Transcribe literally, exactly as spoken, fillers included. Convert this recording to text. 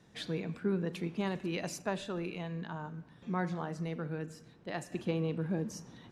Actually improve the tree canopy, especially in um, marginalized neighborhoods, the S B K neighborhoods,